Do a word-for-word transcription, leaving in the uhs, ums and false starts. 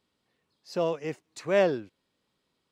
So if twelve